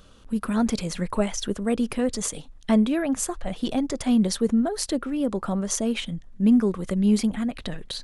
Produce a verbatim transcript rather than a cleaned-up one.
We granted his request with ready courtesy, and during supper he entertained us with most agreeable conversation, mingled with amusing anecdotes.